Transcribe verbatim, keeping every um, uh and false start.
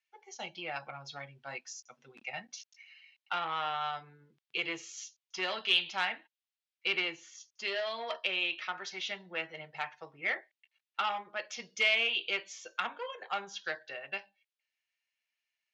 had this idea when I was riding bikes over the weekend. Um, it is still game time. It is still a conversation with an impactful leader. Um, but today it's, I'm going unscripted.